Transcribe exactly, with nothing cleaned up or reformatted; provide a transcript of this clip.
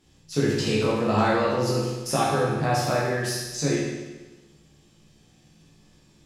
sort of take over the higher levels of soccer over the past five years? So